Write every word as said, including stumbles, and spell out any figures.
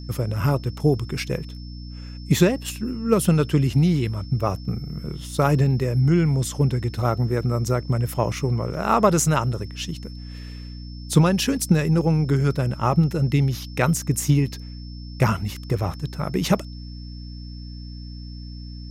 auf eine harte Probe gestellt. Ich selbst lasse natürlich nie jemanden warten. Es sei denn, der Müll muss runtergetragen werden, dann sagt meine Frau schon mal, aber das ist eine andere Geschichte. Zu meinen schönsten Erinnerungen gehört ein Abend, an dem ich ganz gezielt gar nicht gewartet habe. Ich habe